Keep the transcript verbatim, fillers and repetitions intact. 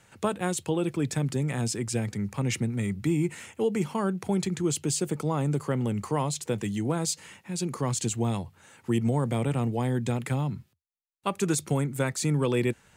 But as politically tempting as exacting punishment may be, it will be hard pointing to a specific line the Kremlin crossed that the U S hasn't crossed as well. Read more about it on Wired dot com. Up to this point, vaccine-related